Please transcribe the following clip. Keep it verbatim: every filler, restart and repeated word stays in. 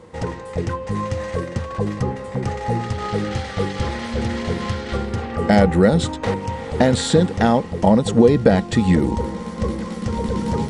addressed, and sent out on its way back to you.